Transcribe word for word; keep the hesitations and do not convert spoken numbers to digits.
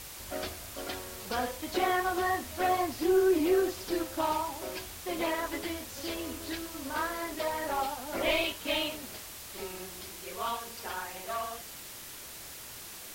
But the gentlemen friends who used to call, they never did seem to mind at all. They came to you on side off.